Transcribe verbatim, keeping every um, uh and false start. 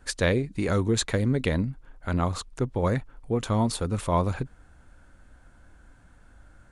Next day the ogress came again, and asked the boy what answer the father had